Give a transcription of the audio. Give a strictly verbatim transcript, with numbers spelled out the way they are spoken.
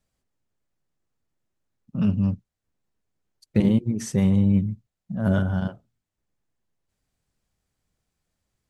Uhum. Sim, sim. Aham.